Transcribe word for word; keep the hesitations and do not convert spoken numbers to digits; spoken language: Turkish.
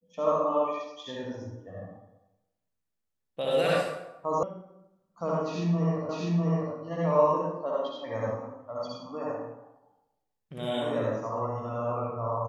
Çarpma şerefsizlik yani. Pazar. Pazar. Kardeşimle, kardeşimle yine kaldı, kardeşime geldi. Kardeşimle ya. Ne? Yani sabah yine var, kaldı.